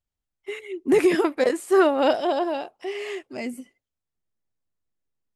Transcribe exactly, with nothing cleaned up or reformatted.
Do que uma pessoa. Aham. Mas